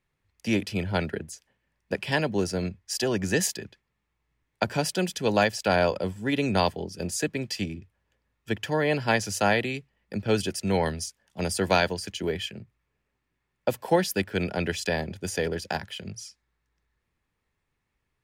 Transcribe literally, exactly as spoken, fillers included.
the eighteen hundreds, that cannibalism still existed. Accustomed to a lifestyle of reading novels and sipping tea, Victorian high society imposed its norms on a survival situation. Of course they couldn't understand the sailors' actions.